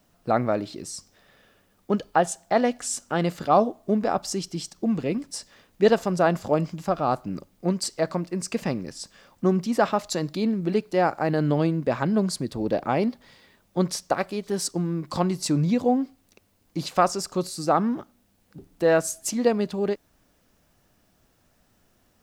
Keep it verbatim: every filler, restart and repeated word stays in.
langweilig ist. Und als Alex eine Frau unbeabsichtigt umbringt, wird er von seinen Freunden verraten und er kommt ins Gefängnis. Und um dieser Haft zu entgehen, willigt er einer neuen Behandlungsmethode ein. Und da geht es um Konditionierung. Ich fasse es kurz zusammen. Das Ziel der Methode